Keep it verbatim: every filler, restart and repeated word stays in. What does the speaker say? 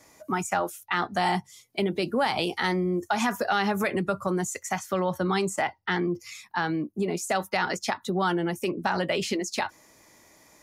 myself out there in a big way. And I have I have written a book on the successful author mindset, and um, you know, self-doubt is chapter one, and I think validation is chapter